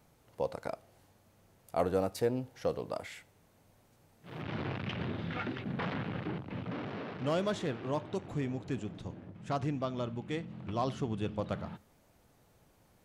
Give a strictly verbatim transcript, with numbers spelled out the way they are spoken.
পতাকা। আরও জানাচ্ছেন সজল দাস। নয় মাসের রক্তক্ষয়ী মুক্তিযুদ্ধ, স্বাধীন বাংলার বুকে লাল সবুজের পতাকা।